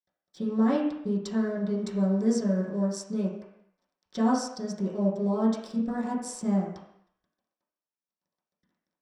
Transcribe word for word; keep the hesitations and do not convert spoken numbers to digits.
He might be turned into a lizard or a snake, just as the old lodge keeper had said.